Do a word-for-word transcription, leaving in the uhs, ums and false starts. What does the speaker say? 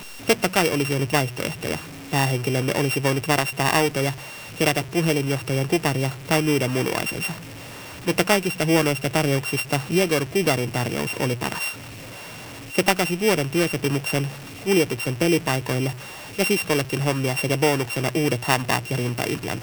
Totta kai olisi ollut vaihtoehtoja. Päähenkilömme olisi voinut varastaa autoja, kerätä puhelinjohtajan kuparia tai myydä munuaisensa. Mutta kaikista huonoista tarjouksista Jegor Kugarin tarjous oli paras. Se takasi vuoden työsopimuksen, kuljetuksen pelipaikoille ja siskollekin hommia sekä bonuksena uudet hampaat ja rintaimplantit.